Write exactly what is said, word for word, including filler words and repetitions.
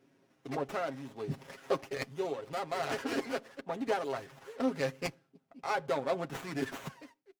The more time you've wasted. Okay. Yours, not mine. Come on, you got a life. Okay. I don't. I went to see this.